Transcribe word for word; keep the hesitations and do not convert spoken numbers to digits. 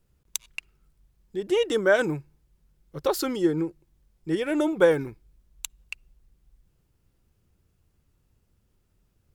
Ne din de Manu. Ɔtɔ so mmienu. Ne yerenom baanu.